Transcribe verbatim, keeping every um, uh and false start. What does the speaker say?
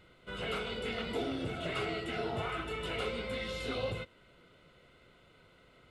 Can't be moved, can't get rocked, can't be shook.